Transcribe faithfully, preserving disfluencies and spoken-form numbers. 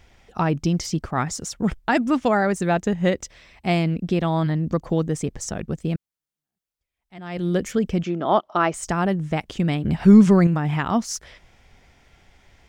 identity crisis right before I was about to hit and get on and record this episode with them. And I literally kid you not, I started vacuuming, hoovering my house.